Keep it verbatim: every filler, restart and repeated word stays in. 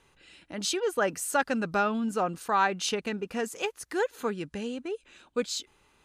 And she was like sucking the bones on fried chicken because it's good for you, baby, which